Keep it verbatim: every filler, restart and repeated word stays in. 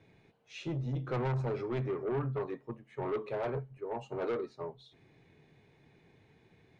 Chidi commence à jouer des rôles dans des productions locales durant son adolescence.